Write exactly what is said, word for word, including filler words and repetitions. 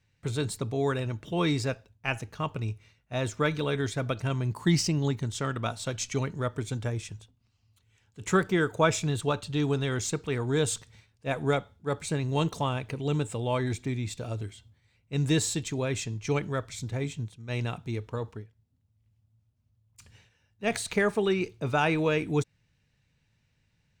presents the board and employees at, at the company, as regulators have become increasingly concerned about such joint representations. The trickier question is what to do when there is simply a risk that rep- representing one client could limit the lawyer's duties to others. In this situation, joint representations may not be appropriate. Next, carefully evaluate